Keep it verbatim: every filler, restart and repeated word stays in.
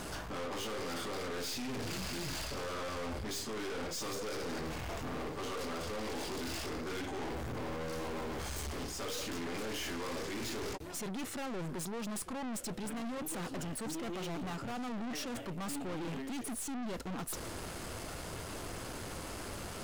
пожарной охраны России. История создания пожарной охраны уходит далеко в царские времена, еще Ивана Третьего. Сергей Фролов без ложной скромности признается, Одинцовская пожарная охрана лучшая в Подмосковье. тридцать семь лет он отслужил.